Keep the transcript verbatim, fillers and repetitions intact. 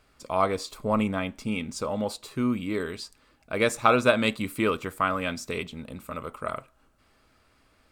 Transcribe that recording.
It's August twenty nineteen, so almost two years. I guess, how does that make you feel that you're finally on stage in, in front of a crowd?